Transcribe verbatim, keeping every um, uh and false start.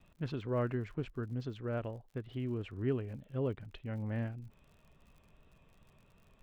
Missus Rogers whispered Missus Rattle that he was really an elegant young man.